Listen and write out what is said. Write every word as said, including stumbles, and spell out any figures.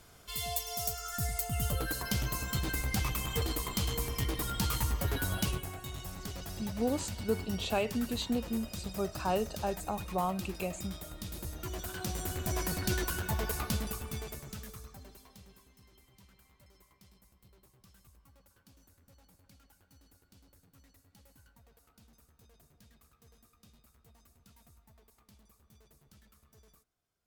Die Wurst wird in Scheiben geschnitten, sowohl kalt als auch warm gegessen.